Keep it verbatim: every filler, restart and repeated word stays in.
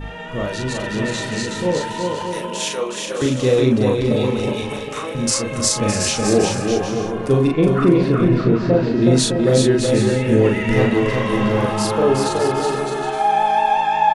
Rises to this story. Regain peace of the Spanish War. Though the increase of these necessities rendered him more dependent and more exposed.